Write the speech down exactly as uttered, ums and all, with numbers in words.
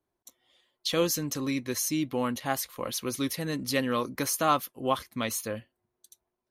Chosen to lead the sea-borne task force was Lieutenant General Gustav Wachtmeister.